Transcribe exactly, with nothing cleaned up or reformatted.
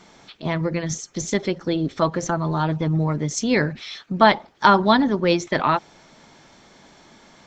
and we're going to specifically focus on a lot of them more this year. But uh, one of the ways that